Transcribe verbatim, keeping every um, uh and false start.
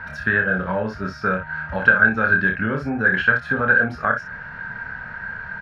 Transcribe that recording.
Sphären raus ist äh, auf der einen Seite Dirk Lürsen, der Geschäftsführer der Emsachs.